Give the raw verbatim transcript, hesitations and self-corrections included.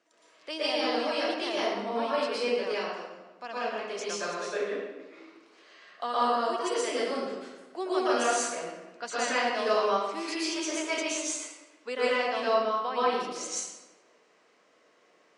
teine hoiab pigem oma haigusi enda teada, parem teist saamast välja. Aga kuidas teile tundub? Kumb on raskem? Kas rääkida oma füüsilisest tervisest või rääkida oma vaimsest?